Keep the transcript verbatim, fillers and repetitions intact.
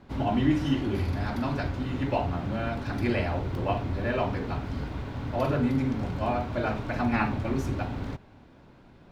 หมอมีวิธีอื่นนะครับนอกจากที่ที่บอกมาเมื่อครั้งที่แล้วหรือว่าผมจะได้ลองไปปรับเพราะว่าตอนนี้จริงๆผมก็เวลาไปทำงานผมก็รู้สึกแบบ